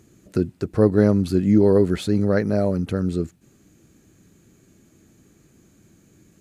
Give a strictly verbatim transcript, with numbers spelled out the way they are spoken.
the, the programs that you are overseeing right now in terms of